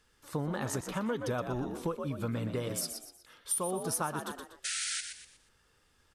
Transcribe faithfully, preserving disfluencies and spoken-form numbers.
Film as a camera double for Eva Mendes. Saul decided to